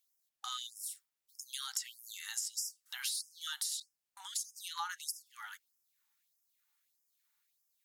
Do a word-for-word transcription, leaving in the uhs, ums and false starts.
of the military in the U S is there's so much, mostly a lot of these people are like